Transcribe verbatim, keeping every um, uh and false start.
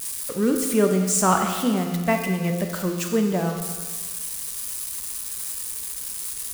Ruth Fielding saw a hand beckoning at the coach window.